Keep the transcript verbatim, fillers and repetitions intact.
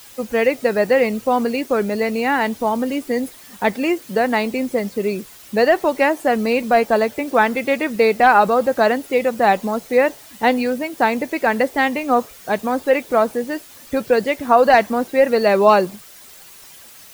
to predict the weather informally for millennia and formally since at least the nineteenth century. Weather forecasts are made by collecting quantitative data about the current state of the atmosphere and using scientific understanding of atmospheric processes to project how the atmosphere will evolve.